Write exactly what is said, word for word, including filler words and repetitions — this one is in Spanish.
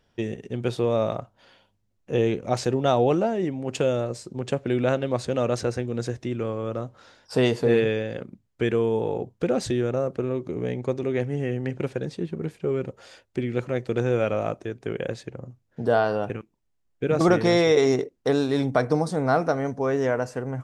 eh, empezó a eh, hacer una ola y muchas, muchas películas de animación ahora se hacen con ese estilo, ¿verdad? Sí, sí. Eh, pero, pero así, ¿verdad? Pero lo que- en cuanto a lo que es mis, mis preferencias, yo prefiero ver películas con actores de verdad, te, te voy a decir, ¿no? Ya, ya. Pero, pero Yo creo así, así. que el, el impacto emocional también puede llegar a ser